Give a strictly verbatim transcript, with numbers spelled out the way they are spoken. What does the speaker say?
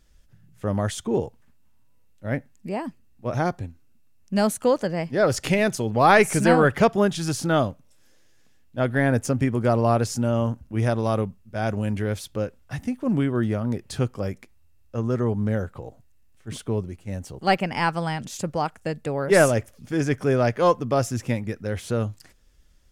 from our school, right? Yeah. What happened? No school today. Yeah, it was canceled. Why? Because there were a couple inches of snow. Now, granted, some people got a lot of snow. We had a lot of bad wind drifts, but I think when we were young, it took like a literal miracle for school to be canceled. Like an avalanche to block the doors. Yeah, like physically like, oh, the buses can't get there. So